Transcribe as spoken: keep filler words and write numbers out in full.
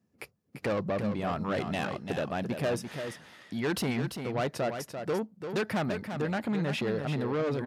go above and beyond right now at the deadline because your team, the White Sox, they're coming. They're not coming this year. I mean, the Royals are